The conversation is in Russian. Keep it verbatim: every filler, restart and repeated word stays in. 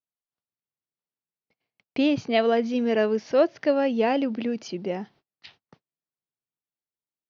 Песня Владимира Высоцкого «Я люблю тебя».